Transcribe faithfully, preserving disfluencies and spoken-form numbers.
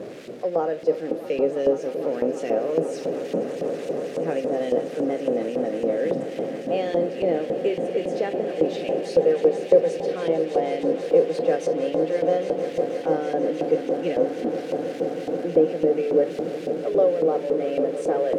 a lot of different phases of foreign sales, having been in it for many, many, many years. And, you know, it's it's definitely changed. So there was there was a time when it was just name-driven. Um, and you could, you know, make a movie with a lower-level name and sell it